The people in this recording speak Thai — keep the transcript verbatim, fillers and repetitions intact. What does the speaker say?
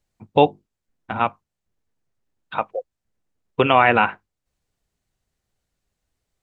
พกนะครับครับผมคุณออยล่ะ